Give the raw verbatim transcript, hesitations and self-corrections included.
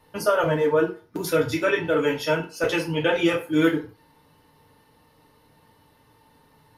are amenable to surgical intervention such as middle ear fluid